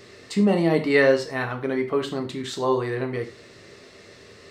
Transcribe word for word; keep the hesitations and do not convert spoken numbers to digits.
Too many ideas, and I'm going to be posting them too slowly. They're going to be like